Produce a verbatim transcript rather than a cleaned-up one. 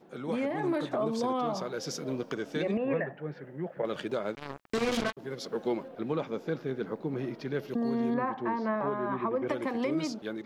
الواحد منهم قدم نفسه للتوانسة على أساس أنه ينقذ الثاني، وهل التوانسة لم يوقفوا على الخداع هذا في نفس الحكومة؟ الملاحظة الثالثة، هذه الحكومة هي ائتلاف لقوى اليمين بتونس. لا أنا حاولت أكلمك يعني